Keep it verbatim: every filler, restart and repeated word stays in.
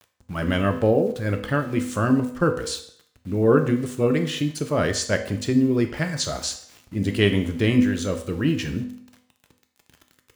My men are bold and apparently firm of purpose, nor do the floating sheets of ice that continually pass us, indicating the dangers of the region,